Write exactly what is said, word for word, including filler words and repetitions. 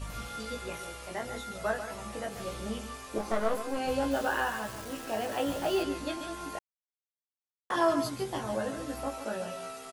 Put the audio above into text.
كتير، يعني الكلام مش مجرد كلام كده بيرميه وخلاص ويلا بقى هتقول كلام اي اي يعني. هو مش كده، هو لازم نفكر يعني